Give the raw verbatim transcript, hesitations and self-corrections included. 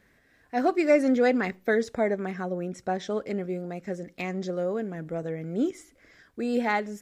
I hope you guys enjoyed my first part of my Halloween special, interviewing my cousin Angelo and my brother and niece. We had